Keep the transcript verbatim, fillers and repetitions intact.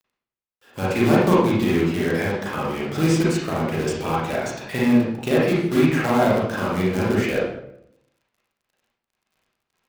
Now, if you like what we do here at Commune, please subscribe to this podcast and get a free trial of Commune membership.